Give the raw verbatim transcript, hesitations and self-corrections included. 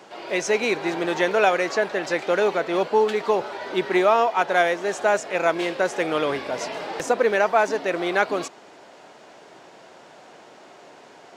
Es seguir disminuyendo la brecha entre el sector educativo público y privado a través de estas herramientas tecnológicas. Esta primera fase termina con